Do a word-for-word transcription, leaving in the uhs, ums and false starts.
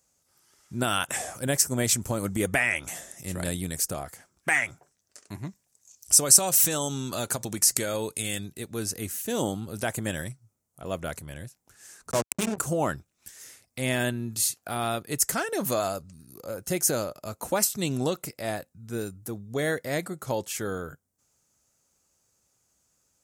not. An exclamation point would be a bang in right. uh, Unix talk. Bang! Mm-hmm. So I saw a film a couple weeks ago, and it was a film, a documentary. I love documentaries, called King Corn. And uh, it's kind of a, uh, takes a, a questioning look at the the where agriculture